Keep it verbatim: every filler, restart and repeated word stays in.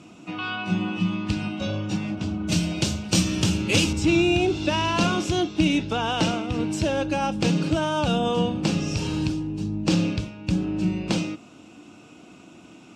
eighteen thousand people took off their clothes.